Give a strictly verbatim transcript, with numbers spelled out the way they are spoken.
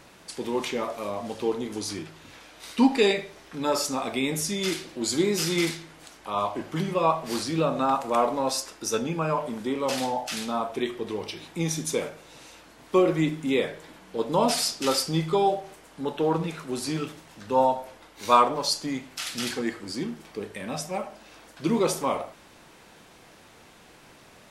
z področja uh, motornih vozil. Tukaj nas na agenciji v zvezi uh, vpliva vozila na varnost zanimajo in delamo na treh področjih. In sicer, prvi je odnos lastnikov motornih vozil do varnosti njihovih vozil, to je ena stvar. Druga stvar,